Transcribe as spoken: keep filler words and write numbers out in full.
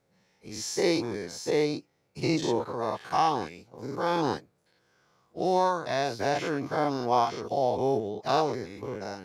say, say, Hydro County of Gremlin, or as veteran Gremlin watcher Paul Ogle